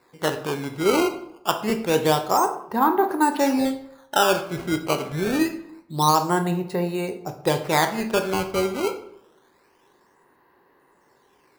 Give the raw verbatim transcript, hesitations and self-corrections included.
करके मुझे अपनी प्रजा का ध्यान रखना चाहिए और किसी पर भी मारना नहीं चाहिए, अत्याचार नहीं करना चाहिए।